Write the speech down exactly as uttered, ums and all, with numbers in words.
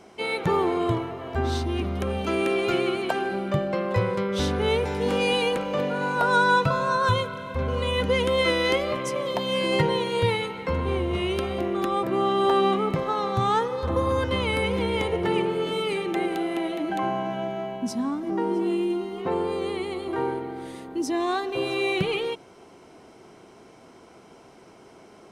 জানি